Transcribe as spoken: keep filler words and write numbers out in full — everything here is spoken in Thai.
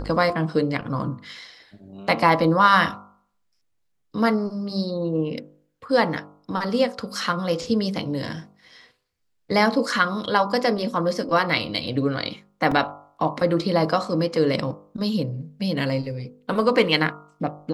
ก็ว่ากลางคืนอยากนอนอืแต่กลายเป็นมว่ามันมีเพื่อนอะมาเรียกทุกครั้งเลยที่มีแสงเหนือแล้วทุกครั้งเราก็จะมีความรู้สึกว่าไหนไหนดูหน่อยแต่แบบออกไปดูทีไรก็คือไม่เจอแล้วไม่เห็นไม่เห็นอะไรเลยแล้วมันก็เป็นอย่างนั้นอะแบบ